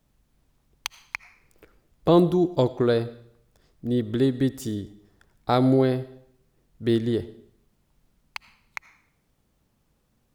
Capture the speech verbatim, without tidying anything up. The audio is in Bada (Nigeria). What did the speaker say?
Pandu okle ni blebeti amway belie.